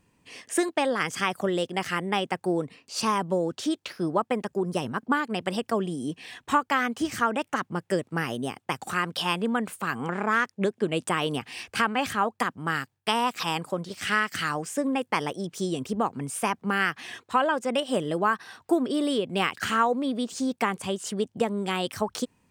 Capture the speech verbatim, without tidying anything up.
ซึ่งเป็นหลานชายคนเล็กนะคะในตระกูลแชโบที่ถือว่าเป็นตระกูลใหญ่มากๆในประเทศเกาหลีพอการที่เขาได้กลับมาเกิดใหม่เนี่ยแต่ความแค้นที่มันฝังรากลึกอยู่ในใจเนี่ยทำให้เขากลับมาแก้แค้นคนที่ฆ่าเขาซึ่งในแต่ละ อี พี อย่างที่บอกมันแซ่บมากเพราะเราจะได้เห็นเลยว่ากลุ่มอีลิทเนี่ยเขามีวิธีการใช้ชีวิตยังไงเขาคิด